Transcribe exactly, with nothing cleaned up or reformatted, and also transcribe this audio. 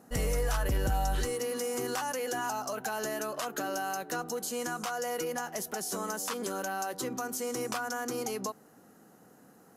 Orcalero, orcala, cappuccina, ballerina, espressona, signora, cimpanzini, bananini, bo